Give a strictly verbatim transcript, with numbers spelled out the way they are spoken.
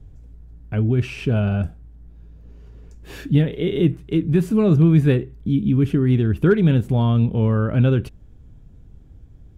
I wish, uh, you know, it, it, it, this is one of those movies that you, you wish it were either thirty minutes long or another two